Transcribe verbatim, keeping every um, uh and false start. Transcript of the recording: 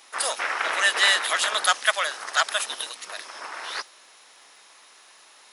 তো উপরে যে ঝলসানো তাপটা পড়ে তাপটা সহ্য করতে পারে।